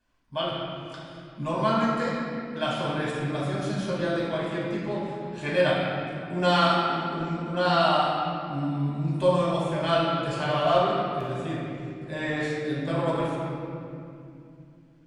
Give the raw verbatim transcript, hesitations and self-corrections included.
¿Vale? Normalmente la sobreestimulación sensorial de cualquier tipo genera una, una, un tono emocional desagradable, es decir, es, el perro lo percibe.